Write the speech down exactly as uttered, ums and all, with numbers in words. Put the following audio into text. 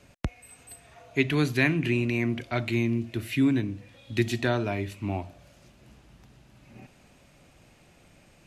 It was then renamed again to Funan Digita Life Mall.